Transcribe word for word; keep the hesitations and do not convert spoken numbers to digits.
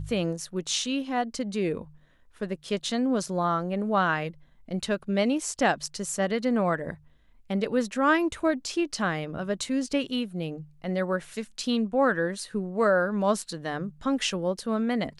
things which she had to do, for the kitchen was long and wide, and took many steps to set it in order, and it was drawing toward tea-time of a Tuesday evening, and there were fifteen boarders who were, most of them, punctual to a minute.